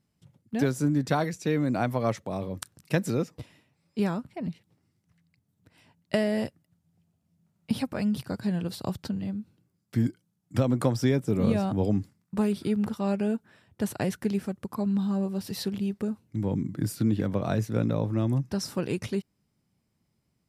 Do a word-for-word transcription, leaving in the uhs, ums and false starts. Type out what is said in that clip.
Ne? Das sind die Tagesthemen in einfacher Sprache. Kennst du das? Ja, kenne ich. Äh, ich habe eigentlich gar keine Lust aufzunehmen. Wie, damit kommst du jetzt, oder was? Ja, warum? Weil ich eben gerade das Eis geliefert bekommen habe, was ich so liebe. Warum isst du nicht einfach Eis während der Aufnahme? Das ist voll eklig.